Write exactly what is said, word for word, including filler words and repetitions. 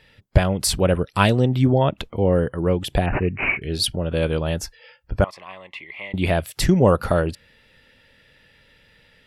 bounce whatever island you want, or a Rogue's Passage is one of the other lands. But bounce an island to your hand, you have two more cards.